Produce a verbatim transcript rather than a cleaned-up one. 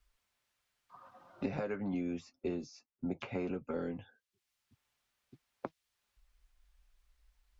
The head of news is Michaela Byrne.